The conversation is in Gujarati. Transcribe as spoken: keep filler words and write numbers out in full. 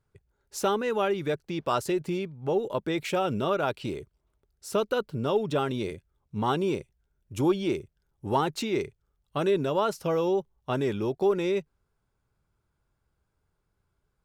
સામેવાળી વ્યક્તિ પાસેથી, બહુ અપેક્ષા ન રાખીએ, સતત નવું જાણીએ, માનીએ, જોઈએ, વાંચીએ, અને નવા સ્થળો, અને લોકોને